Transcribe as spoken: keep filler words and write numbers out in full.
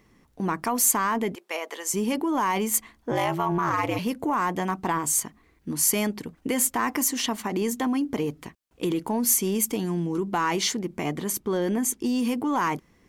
Uma calçada de pedras irregulares leva a uma área recuada na praça. No centro, destaca-se o chafariz da Mãe Preta. Ele consiste em um muro baixo de pedras planas e irregulares.